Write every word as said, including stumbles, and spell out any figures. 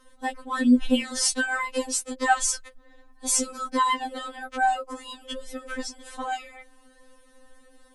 Like one pale star against the dusk, a single diamond on her brow gleamed with imprisoned fire.